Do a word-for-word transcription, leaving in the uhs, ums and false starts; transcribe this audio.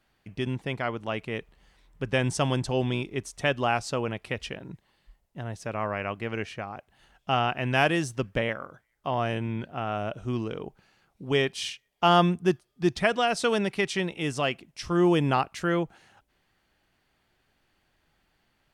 I didn't think I would like it. But then someone told me it's Ted Lasso in a kitchen. And I said, all right, I'll give it a shot. Uh, and that is The Bear on uh, Hulu, which um, the, the Ted Lasso in the kitchen is like true and not true.